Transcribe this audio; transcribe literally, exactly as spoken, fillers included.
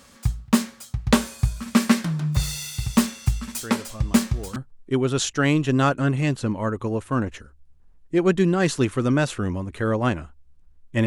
Straight upon my floor. It was a strange and not unhandsome article of furniture. It would do nicely for the mess room on the Carolina.